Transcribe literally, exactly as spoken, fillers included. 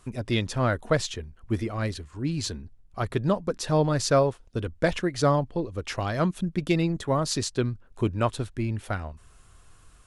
at the entire question with the eyes of reason, I could not but tell myself that a better example of a triumphant beginning to our system could not have been found.